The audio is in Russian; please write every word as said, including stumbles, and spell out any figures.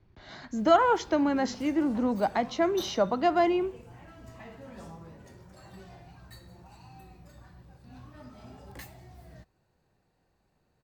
Здорово, что мы нашли друг друга. О чем еще поговорим?